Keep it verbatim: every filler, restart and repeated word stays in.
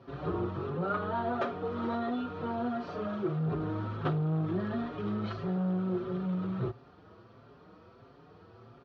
Ako may pasalo na isang